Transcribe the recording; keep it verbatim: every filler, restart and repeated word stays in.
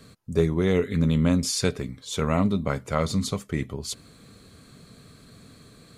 They were in an immense setting, surrounded by thousands of people.